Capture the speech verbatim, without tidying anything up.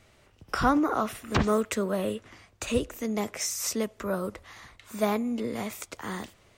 Come off the motorway, take the next slip road, then left at